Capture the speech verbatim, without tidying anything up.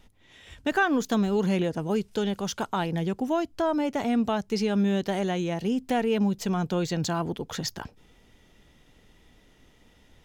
Me kannustamme urheilijoita voittoon, koska aina joku voittaa meitä empaattisia myötäeläjiä riittää riemuitsemaan toisen saavutuksesta.